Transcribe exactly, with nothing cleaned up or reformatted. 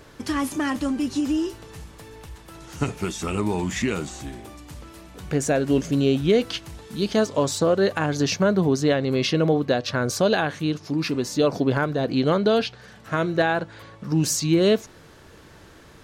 تو از مردم بگیری؟ پسر باهوشی هستی. پسر دلفینی یک یکی از آثار ارزشمند حوزه انیمیشن ما بود. در چند سال اخیر فروش بسیار خوبی هم در ایران داشت هم در روسیه.